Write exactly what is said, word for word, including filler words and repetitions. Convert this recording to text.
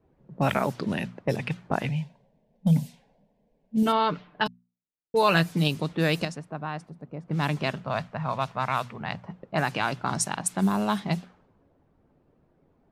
varautuneet eläkepäiviin? No, no puolet niin kuin työikäisestä väestöstä keskimäärin kertoo, että he ovat varautuneet eläkeaikaan säästämällä. Et